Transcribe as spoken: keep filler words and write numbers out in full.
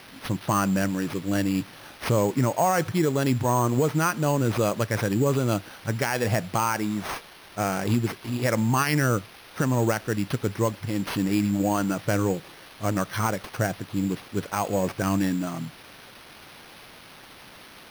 some fond memories of Lenny. So, you know, R I P to Lenny Braun. Was not known as, a, like I said, he wasn't a, a guy that had bodies. Uh, he was he had a minor criminal record. He took a drug pinch in eighty-one, uh, federal uh, narcotics trafficking with, with outlaws down in um,